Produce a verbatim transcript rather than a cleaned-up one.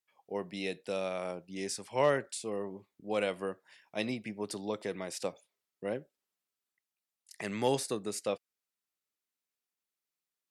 or be it uh, the Ace of Hearts or whatever. I need people to look at my stuff, right? And most of the stuff